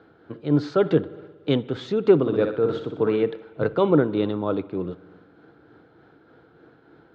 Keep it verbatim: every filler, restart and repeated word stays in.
inserted into suitable vectors to create recombinant D N A molecules.